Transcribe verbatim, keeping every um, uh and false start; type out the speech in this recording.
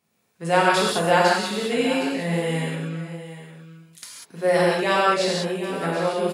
וזה היה משהו חדש בשבילי, ואני גם ראשונית, וגם לא